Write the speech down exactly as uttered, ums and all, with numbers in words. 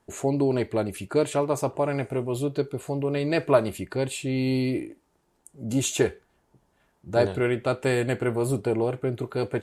fondul unei planificări și alta să apară neprevăzute pe fondul unei neplanificări și ghiși ce? Dai Bine. prioritate neprevăzutelor pentru că pe